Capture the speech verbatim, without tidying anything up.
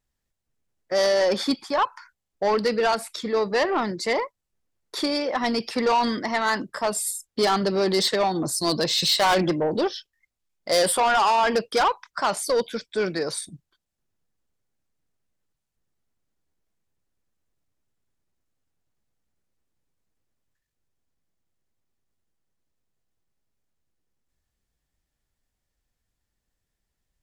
Ee, hit yap. Orada biraz kilo ver önce ki hani kilon hemen kas bir anda böyle şey olmasın, o da şişer gibi olur. Ee, sonra ağırlık yap, kası oturttur diyorsun.